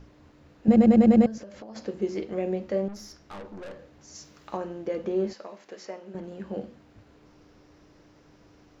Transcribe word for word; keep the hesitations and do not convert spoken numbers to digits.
Members are forced to visit remittance outlets on their days off to send money home.